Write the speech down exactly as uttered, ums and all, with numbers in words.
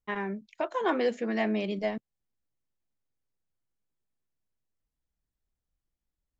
Ah, qual que é o nome do filme da Mérida?